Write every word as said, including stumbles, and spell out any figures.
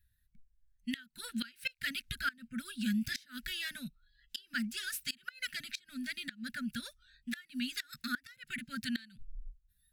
నాకు wifi connect కానప్పుడు ఎంత షాక్ అయ్యానో. ఈ మధ్య స్థిరమైన కనెక్షన్ ఉందని నమ్మకంతో దాని మీద ఆధారపడిపోతున్నాను.